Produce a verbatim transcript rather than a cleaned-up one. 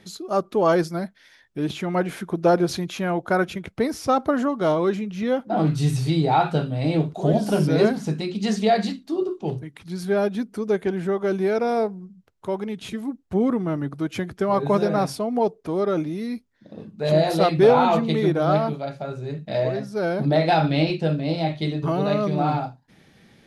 atuais, né? Eles tinham uma dificuldade assim, tinha, o cara tinha que pensar para jogar. Hoje em dia, Não, e desviar também, o contra pois mesmo, é, você tem que desviar de tudo, pô. tem que desviar de tudo. Aquele jogo ali era cognitivo puro, meu amigo. Tu tinha que ter uma Pois é. coordenação motora ali, tinha que É, saber lembrar onde o que que o boneco mirar. vai fazer. É. Pois O é. Mega Man também, aquele do bonequinho Mano, lá.